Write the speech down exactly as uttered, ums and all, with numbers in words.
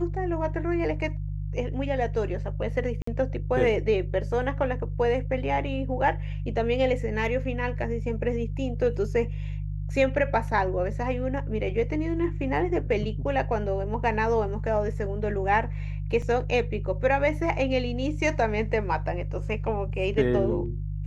gustan los Battle Royale es que es muy aleatorio, o sea, puede ser distintos tipos sí. de, de personas con las que puedes pelear y jugar, y también el escenario final casi siempre es distinto, entonces siempre pasa algo. A veces hay una, mira, yo he tenido unas finales de película cuando hemos ganado o hemos quedado de segundo lugar que son épicos, pero a veces en el inicio también te matan, entonces como que hay de sí. todo.